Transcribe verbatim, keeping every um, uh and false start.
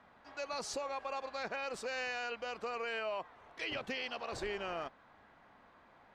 De la soga para protegerse. Alberto Río. Guillotina para Sina.